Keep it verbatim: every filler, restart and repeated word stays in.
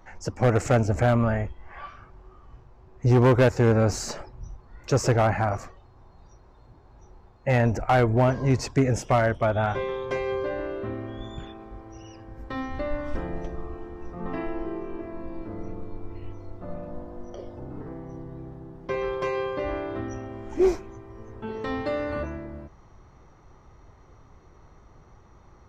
supportive friends and family, you will get through this just like I have. And I want you to be inspired by that.